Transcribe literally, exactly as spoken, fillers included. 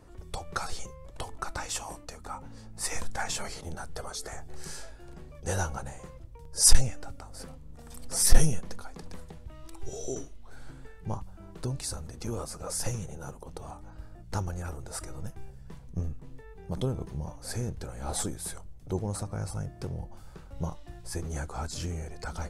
特価品、特価対象っていうかセール対象品になってまして、値段がねせんえんだったんですよ。せんえんって書いてて、おお、まあドンキさんでデュアーズがせんえんになることはたまにあるんですけどね、うん、まあとにかくまあせんえんってのは安いですよ。どこの酒屋さん行ってもまあせんにひゃくはちじゅうえんより高い